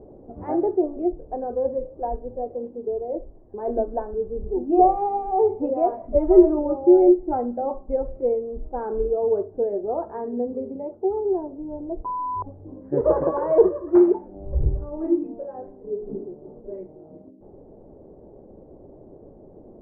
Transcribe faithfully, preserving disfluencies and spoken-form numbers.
And the thing is, another red flag which I consider is my love language is roasting. Yes! Yeah. They will roast you in front of their friends, family or whatsoever, and then they'll be like, oh, I love you. I'm like, guys, please. How many people are in relationships right now?